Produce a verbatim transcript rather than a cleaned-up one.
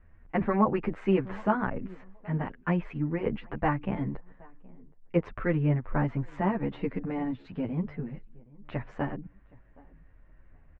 And from what we could see of the sides, and that icy ridge at the back end, it's a pretty enterprising savage who could manage to get into it, Jeff said.